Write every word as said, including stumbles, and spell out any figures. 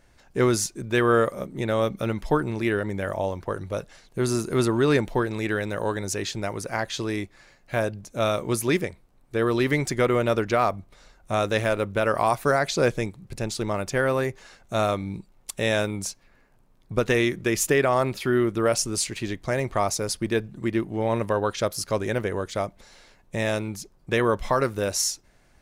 it was, they were, you know, an important leader. I mean, they're all important, but there was, a, it was a really important leader in their organization that was actually had, uh, was leaving. They were leaving to go to another job. Uh, they had a better offer, actually, I think potentially monetarily. Um, and, but they, they stayed on through the rest of the strategic planning process. We did, we do, one of our workshops is called the Innovate Workshop, and they were a part of this.